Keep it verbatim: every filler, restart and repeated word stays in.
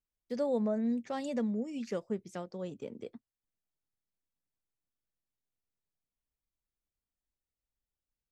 觉得我们专业的母语者会比较多一点点。